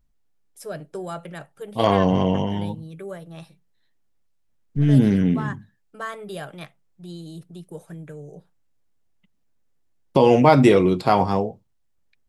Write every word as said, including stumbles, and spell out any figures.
ส่วนตัวเป็นแบบพื้นอ๋ที่นั่งออะไรอย่างนี้ด้วยไงอืก็เลยคิดว่ามบ้านเดี่ยวเนี่ยดีดีกว่าคอนโดตกลงบ้านเดี่ยวหรือทาวน์เฮาส์